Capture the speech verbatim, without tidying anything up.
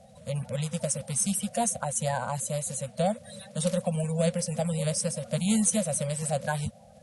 en políticas específicas hacia, hacia ese sector. Nosotros como Uruguay presentamos diversas experiencias. Hace meses atrás